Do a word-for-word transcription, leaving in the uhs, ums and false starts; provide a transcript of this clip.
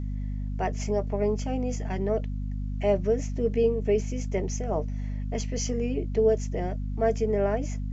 But Singaporean Chinese are not averse to being racist themselves, especially towards the marginalized